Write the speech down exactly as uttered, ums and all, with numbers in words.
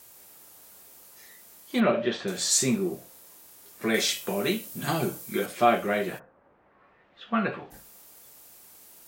You're not just a single flesh body. No, you're far greater. It's wonderful.